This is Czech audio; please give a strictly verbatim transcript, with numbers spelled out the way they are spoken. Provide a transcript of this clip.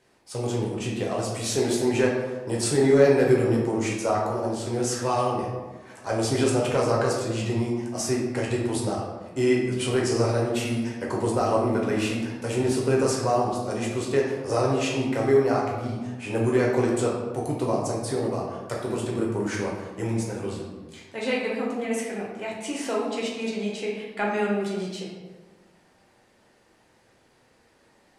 Samozřejmě určitě, ale spíš si myslím, že něco jiného je nevědomě porušit zákon a něco jiného schválně. A myslím, že značka zákaz předjíždění asi každý pozná. I člověk ze zahraničí jako pozná hlavní vedlejší, takže něco to je ta schválnost. A když prostě zahraniční kamionák ví, že nebude jakkoliv pokutován, sankcionován, tak to prostě bude porušovat. Jemu nic nehrozí. Takže kdybychom to měli shrnout, jakcí jsou čeští řidiči, kamionů řidiči?